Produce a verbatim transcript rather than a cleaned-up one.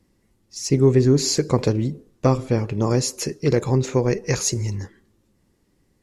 Segovesos, quant à lui, part vers le nord-est et la grande forêt hercynienne.